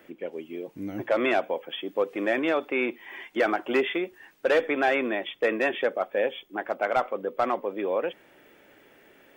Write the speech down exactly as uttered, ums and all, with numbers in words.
νηπιαγωγείο, ναι. με καμία απόφαση. Υπό την έννοια ότι για να κλείσει πρέπει να είναι στενές επαφές, να καταγράφονται πάνω από δύο ώρες.